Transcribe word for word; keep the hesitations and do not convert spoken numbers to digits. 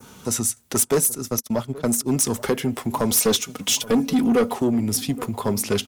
dass es das Beste ist, was du machen kannst, uns auf patreon punkt com slash zwanzig oder co-fi punkt com slash